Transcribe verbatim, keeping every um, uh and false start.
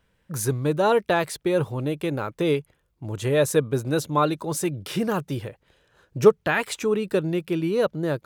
ज़िम्मेदार टैक्सपेयर होने के नाते, मुझे ऐसे बिज़नेस मालिकों से घिन आती है जो टैक्स चोरी करने के लिए अपने